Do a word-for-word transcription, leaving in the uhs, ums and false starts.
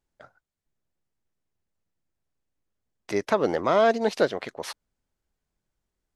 で、多分ね、周りの人たちも結構